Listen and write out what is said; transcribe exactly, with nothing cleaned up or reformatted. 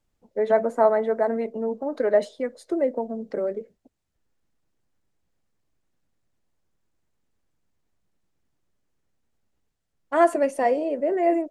Eu já gostava mais de jogar no, vi- no controle. Acho que eu acostumei com o controle. Ah, você vai sair? Beleza,